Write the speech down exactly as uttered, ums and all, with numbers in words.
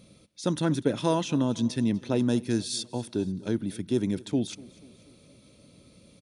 Sometimes a bit harsh on Argentinian playmakers, often overly forgiving of tools.